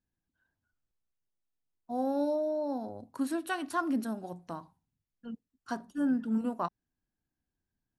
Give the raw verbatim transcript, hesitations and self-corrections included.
어, 그 술장이 참 괜찮은 것 같다. 같은 동료가.